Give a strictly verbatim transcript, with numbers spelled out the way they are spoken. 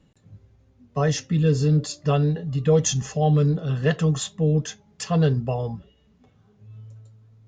Beispiele sind dann die deutschen Formen Rettungsboot, Tannenbaum.